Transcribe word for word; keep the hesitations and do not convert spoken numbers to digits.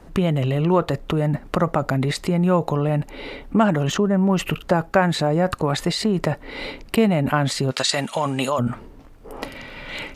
pienelle luotettujen propagandistien joukolleen mahdollisuuden muistuttaa kansaa jatkuvasti siitä, kenen ansiota sen onni on.